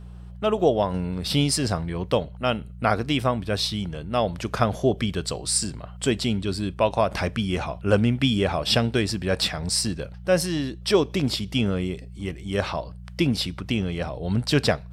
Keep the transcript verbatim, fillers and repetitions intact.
那如果往新兴市场流动，那哪个地方比较吸引人？那我们就看货币的走势嘛。最近就是包括台币也好，人民币也好，相对是比较强势的。但是就定期定额 也, 也, 也好，定期不定额也好，我们就讲